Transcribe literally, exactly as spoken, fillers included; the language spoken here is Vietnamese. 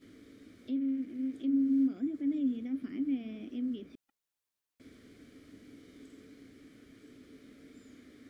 Em em mở theo cái này thì đâu phải về em ghép.